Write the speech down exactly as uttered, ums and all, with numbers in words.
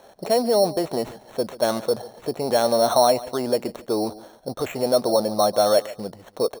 "I came here on business," said Stamford, sitting down on a high three-legged stool and pushing another one in my direction with his foot.